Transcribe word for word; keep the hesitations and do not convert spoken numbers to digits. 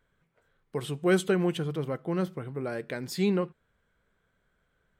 Por supuesto, hay muchas otras vacunas, por ejemplo la de CanSino,